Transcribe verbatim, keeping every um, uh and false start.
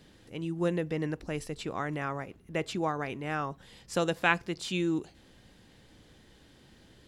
and you wouldn't have been in the place that you are now, right? That you are right now. So the fact that you